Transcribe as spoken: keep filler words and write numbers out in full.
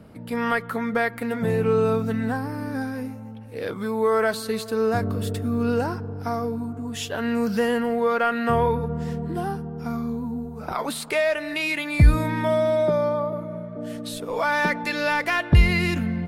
You might come back in the middle of the night. Every word I say still echoes too loud. Wish I knew then what I know now. I was scared of needing you more, so I acted like I did.